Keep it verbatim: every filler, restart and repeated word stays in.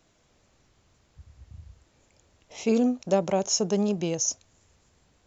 фильм добраться до небес